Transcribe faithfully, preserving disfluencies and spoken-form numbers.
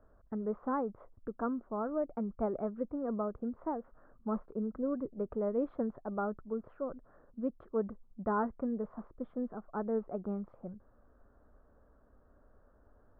and besides, to come forward and tell everything about himself must include declarations about Bulstrode, which would darken the suspicions of others against him.